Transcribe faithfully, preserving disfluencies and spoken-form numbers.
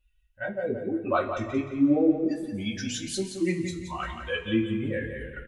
and I would like to take you all with me to see some friends of mine that live near here.